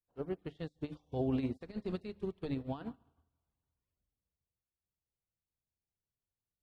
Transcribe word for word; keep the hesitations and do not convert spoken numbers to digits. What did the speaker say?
Every Christian is to be holy. Second Timothy two twenty-one.